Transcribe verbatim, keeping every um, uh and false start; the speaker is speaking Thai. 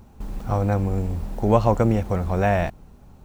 เอานะมึงกูว่าเขาก็มีเหตุผลของเขาแหละ